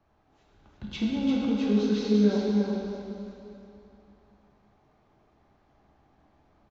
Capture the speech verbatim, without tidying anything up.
Почему выключился сериал?